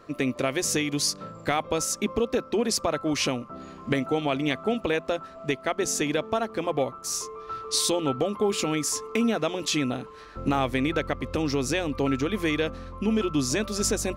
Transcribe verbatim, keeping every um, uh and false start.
Tem travesseiros, capas e protetores para colchão, bem como a linha completa de cabeceira para cama box. Sono Bom Colchões, em Adamantina, na Avenida Capitão José Antônio de Oliveira, número duzentos e sessenta.